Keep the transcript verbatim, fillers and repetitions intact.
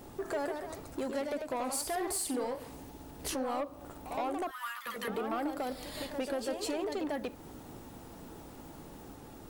curve, you get a constant slope throughout all the point of the demand curve, because the change in the